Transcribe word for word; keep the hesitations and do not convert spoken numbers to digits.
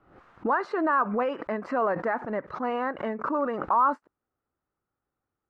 One should not wait until a definite plan, including all